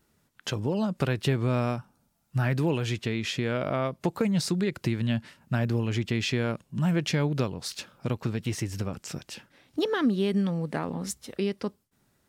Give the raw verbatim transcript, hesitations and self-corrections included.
Čo bola pre teba najdôležitejšia a pokojne subjektívne najdôležitejšia, najväčšia udalosť roku dvetisícdvadsať? Nemám jednu udalosť. Je to